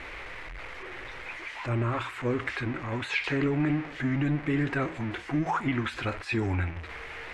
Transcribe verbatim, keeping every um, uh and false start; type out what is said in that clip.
Danach folgten Ausstellungen, Bühnenbilder und Buchillustrationen.